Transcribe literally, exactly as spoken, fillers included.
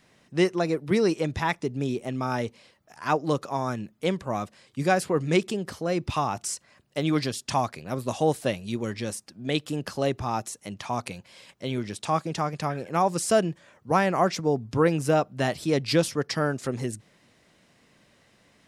That, like, it really impacted me and my outlook on improv. You guys were making clay pots and you were just talking. That was the whole thing. You were just making clay pots and talking. And you were just talking, talking, talking. And all of a sudden, Ryan Archibald brings up that he had just returned from his